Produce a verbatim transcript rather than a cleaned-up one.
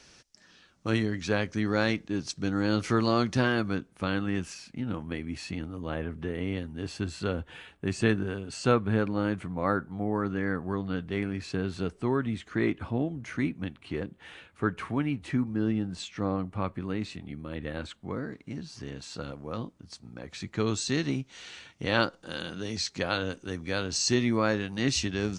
Well, you're exactly right. It's been around for a long time, but finally it's, you know, maybe seeing the light of day. And this is, uh, they say the sub-headline from Art Moore there at WorldNet Daily says, authorities create home treatment kit for twenty-two million strong population. You might ask, where is this? Uh, well, it's Mexico City. Yeah, uh, they've got a, they've got a citywide initiative